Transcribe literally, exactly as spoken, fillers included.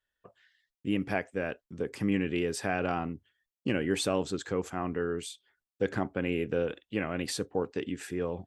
the impact that the community has had on, you know, yourselves as co-founders, the company, the, you know, any support that you feel